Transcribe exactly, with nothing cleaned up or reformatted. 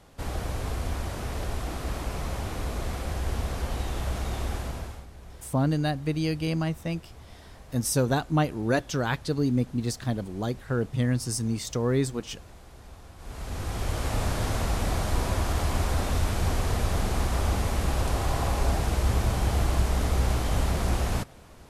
fun in that video game, I think. And so that might retroactively make me just kind of like her appearances in these stories, which